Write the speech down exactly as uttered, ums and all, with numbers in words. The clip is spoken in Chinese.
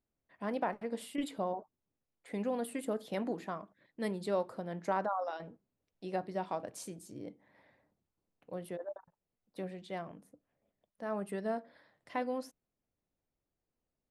然后你把这个需求，群众的需求填补上，那你就可能抓到了一个比较好的契机。我觉得就是这样子。但我觉得开公司。